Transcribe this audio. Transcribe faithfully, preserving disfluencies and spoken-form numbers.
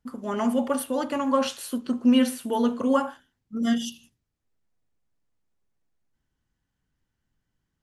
que bom. Não vou pôr cebola, que eu não gosto de de comer cebola crua, mas